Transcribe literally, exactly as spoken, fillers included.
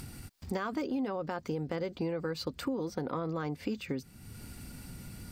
Now that you know about the embedded universal tools and online features,